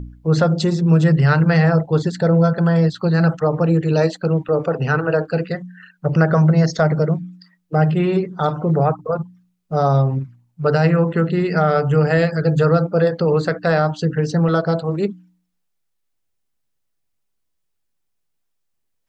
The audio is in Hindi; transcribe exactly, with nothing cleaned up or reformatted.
वो सब चीज मुझे ध्यान में है, और कोशिश करूंगा कि मैं इसको जो है ना प्रॉपर यूटिलाइज करूँ, प्रॉपर ध्यान में रख करके अपना कंपनी स्टार्ट करूँ। बाकी आपको बहुत बहुत अ, बधाई हो, क्योंकि अ, जो है अगर जरूरत पड़े तो हो सकता है आपसे फिर से मुलाकात होगी।